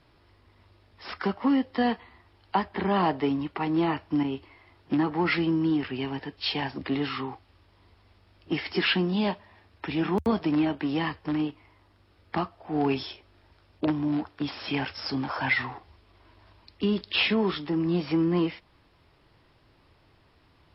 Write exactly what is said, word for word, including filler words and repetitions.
С какой-то отрадой непонятной на Божий мир я в этот час гляжу, и в тишине природы необъятной покой уму и сердцу нахожу. И чужды мне земные